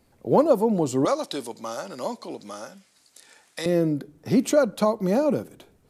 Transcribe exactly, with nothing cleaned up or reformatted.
One of them was a relative of mine, an uncle of mine, and he tried to talk me out of it.